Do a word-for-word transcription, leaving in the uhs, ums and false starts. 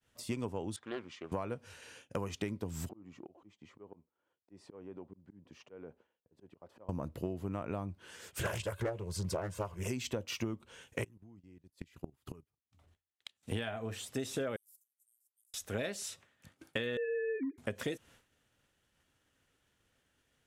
Das Jünger war ausgläubische Walle, aber ich denke, da würde ich auch richtig hören. Das Jahr jeder auf die Bühne stellen. Jetzt hat die Radfahrer Proben nicht lang. Vielleicht erklärt uns einfach, wie heißt das Stück, und wo jeder sich ruft drüber. Ja, aus diesem Stress, äh, er tritt